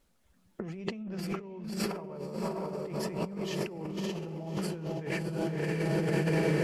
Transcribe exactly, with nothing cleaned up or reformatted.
Reading the scrolls, however, takes a huge toll on the monk's reservation.